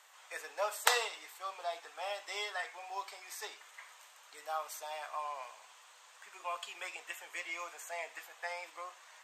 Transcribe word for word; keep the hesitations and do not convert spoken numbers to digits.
It's enough said, you feel me? Like, the man dead, like, what more can you say? You know what I'm saying? Um, people gonna keep making different videos and saying different things, bro.